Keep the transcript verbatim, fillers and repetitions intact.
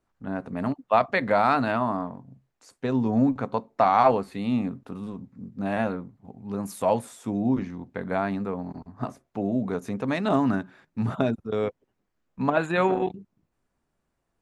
né? Também não vá pegar, né, uma espelunca total, assim, tudo, né, lençol sujo, pegar ainda um- umas pulgas, assim, também não, né? Mas, ah, mas eu,